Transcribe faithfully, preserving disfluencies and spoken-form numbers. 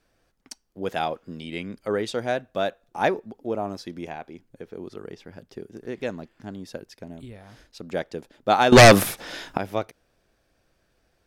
without needing Eraserhead. But I w- would honestly be happy if it was Eraserhead too. Again, like honey, you said, it's kind of yeah. subjective. But I love, I fuck.